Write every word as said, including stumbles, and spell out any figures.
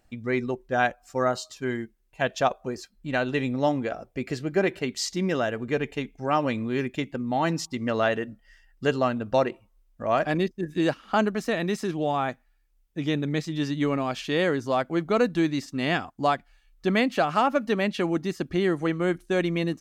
re-looked at for us to catch up with, you know, living longer, because we've got to keep stimulated. We've got to keep growing. We've got to keep the mind stimulated, let alone the body, right? And this is one hundred percent. And this is why, again, the messages that you and I share is like, we've got to do this now. Like dementia, half of dementia would disappear if we moved thirty minutes